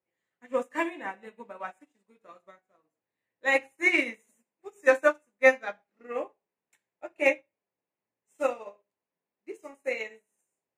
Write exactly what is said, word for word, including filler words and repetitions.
and she was carrying her leg by as if she's going to her husband's house. Like, sis, put yourself together, bro. Okay, so this one says,